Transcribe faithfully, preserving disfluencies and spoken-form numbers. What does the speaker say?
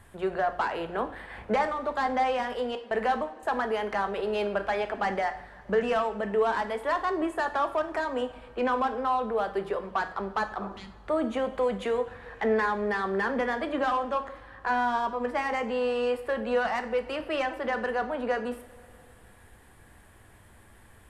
juga Pak Eno. Dan untuk Anda yang ingin bergabung sama dengan kami, ingin bertanya kepada beliau berdua, Anda silakan bisa telepon kami di nomor nol dua tujuh empat empat empat tujuh tujuh enam enam enam. Dan nanti juga untuk uh, pemirsa yang ada di studio R B T V yang sudah bergabung juga bisa